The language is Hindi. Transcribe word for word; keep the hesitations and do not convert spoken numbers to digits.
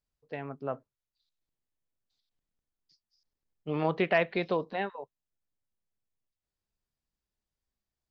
होते हैं मतलब, मोती टाइप के तो होते हैं वो।